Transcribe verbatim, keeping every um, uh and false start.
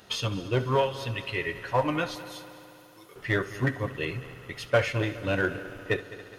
some liberal syndicated columnists who appear frequently, especially Leonard Pitt.